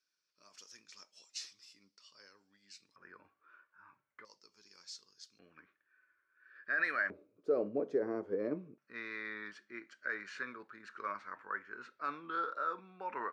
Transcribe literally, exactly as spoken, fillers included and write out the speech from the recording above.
After things like watching the entire Reason Rally, or oh god, the video I saw this morning. Anyway, so what you have here is it's a single piece glass apparatus under a moderate